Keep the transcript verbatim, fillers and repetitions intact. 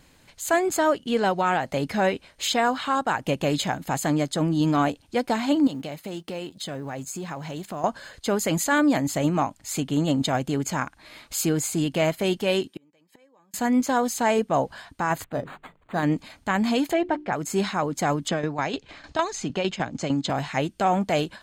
新州伊拉瓦拉地區 Shell Harbour 嘅機場發生一宗意外，一架輕型嘅飛機墜毀之後起火，造成三人死亡，事件仍在調查。肇事嘅飛機原定飛往新州西部 Bathurst 郡，但起飛不久之後就墜毀，當時機場正在喺當地